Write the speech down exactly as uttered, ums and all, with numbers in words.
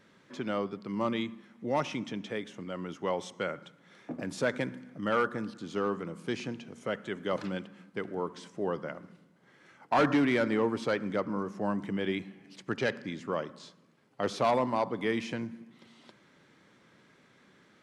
to know that the money Washington takes from them is well spent. And second, Americans deserve an efficient, effective government that works for them. Our duty on the Oversight and Government Reform Committee is to protect these rights. Our solemn obligation